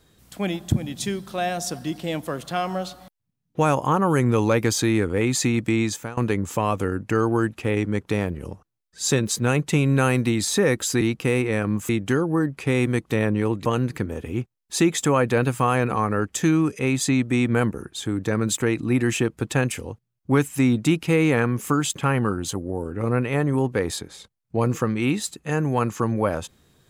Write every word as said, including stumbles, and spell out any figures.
twenty twenty-two class of D C A M first-timers. While honoring the legacy of A C B's founding father, Durward K. McDaniel. Since nineteen ninety-six, the D C A M Durward K. McDaniel Fund Committee seeks to identify and honor two A C B members who demonstrate leadership potential with the D C A M First Timers Award on an annual basis, one from East and one from West.